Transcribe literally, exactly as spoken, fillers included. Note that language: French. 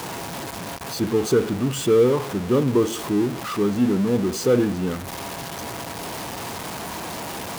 C'est pour cette douceur que Don Bosco choisit le nom de Salésien.